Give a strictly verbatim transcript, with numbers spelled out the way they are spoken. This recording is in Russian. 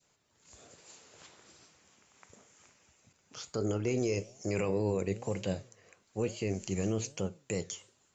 установление мирового рекорда восемь девяносто пять